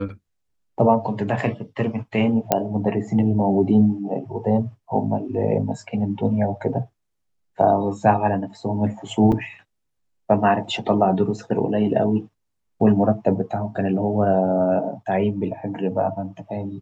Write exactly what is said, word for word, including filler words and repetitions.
طبعا كنت داخل في الترم التاني، فالمدرسين اللي موجودين القدام هم اللي ماسكين الدنيا وكده، فوزعوا على نفسهم الفصول. فما عرفتش أطلع دروس غير قليل قوي، والمرتب بتاعهم كان اللي هو تعيين بالأجر بقى، ما أنت فاهم.